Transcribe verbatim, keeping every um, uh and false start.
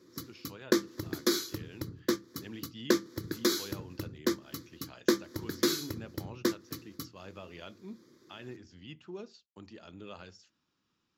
bescheuerte Frage stellen, nämlich die, wie euer Unternehmen eigentlich heißt. Da kursieren in der Branche tatsächlich zwei Varianten. Eine ist V-Tours und die andere heißt